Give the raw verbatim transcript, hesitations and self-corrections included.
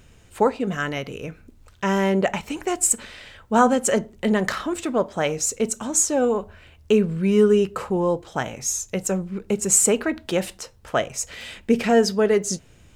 for humanity. And I think that's, while that's a, an uncomfortable place, it's also a really cool place. It's a, it's a sacred gift place, because what it's